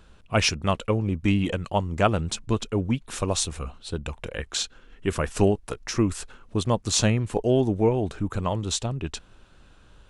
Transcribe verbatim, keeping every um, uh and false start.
"I should not only be an ungallant, but a weak philosopher," said Doctor X, "if I thought that truth was not the same for all the world who can understand it."